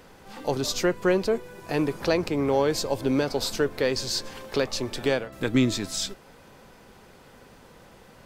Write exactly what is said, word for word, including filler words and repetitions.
of the strip printer and the clanking noise of the metal strip cases clatching together. That means it's